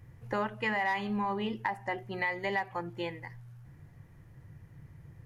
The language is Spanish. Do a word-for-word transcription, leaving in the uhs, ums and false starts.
Thor quedará inmóvil hasta el final de la contienda.